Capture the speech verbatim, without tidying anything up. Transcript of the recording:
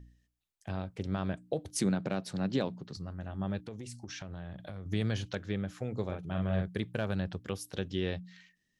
keď máme opciu na prácu na diaľku, to znamená, máme to vyskúšané, vieme, že tak vieme fungovať, máme pripravené to prostredie